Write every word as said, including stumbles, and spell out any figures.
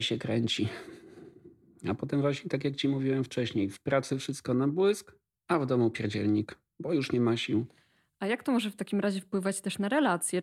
się kręci. A potem właśnie, tak jak ci mówiłem wcześniej, w pracy wszystko na błysk, a w domu pierdzielnik, bo już nie ma sił. A jak to może w takim razie wpływać też na relacje?